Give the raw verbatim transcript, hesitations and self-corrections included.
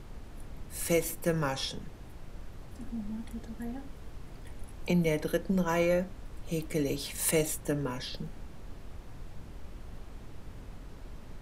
Feste Maschen. In der dritten Reihe häkle ich feste Maschen.